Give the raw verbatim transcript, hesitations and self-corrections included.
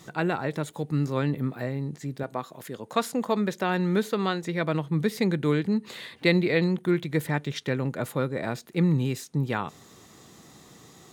Alle Altersgruppen sollen im Einsiedlerbach auf ihre Kosten kommen. Bis dahin müsse man sich aber noch ein bisschen gedulden, denn die endgültige Fertigstellung erfolge erst im nächsten Jahr.